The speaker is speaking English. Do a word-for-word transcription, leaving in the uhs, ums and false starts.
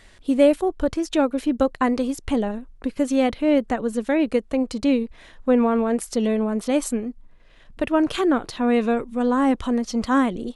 He therefore put his geography book under his pillow, because he had heard that was a very good thing to do when one wants to learn one's lesson. But one cannot, however, rely upon it entirely.